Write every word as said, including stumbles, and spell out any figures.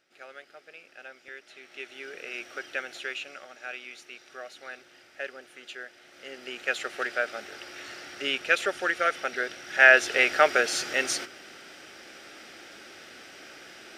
Kellerman Company, and I'm here to give you a quick demonstration on how to use the crosswind headwind feature in the Kestrel forty-five hundred. The Kestrel forty-five hundred has a compass in